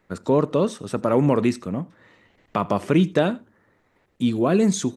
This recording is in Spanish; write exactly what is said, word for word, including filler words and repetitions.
pues cortos, o sea, para un mordisco, ¿no? Papa frita, igual en su